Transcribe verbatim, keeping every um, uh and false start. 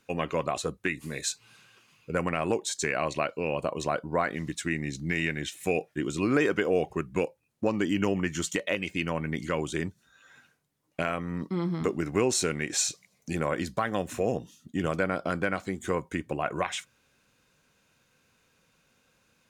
oh my God, that's a big miss. And then when I looked at it, I was like, oh, that was like right in between his knee and his foot. It was a little bit awkward, but one that you normally just get anything on and it goes in. Um, mm-hmm. But with Wilson, it's, you know, he's bang on form. You know, then I, and then I think of people like Rashford.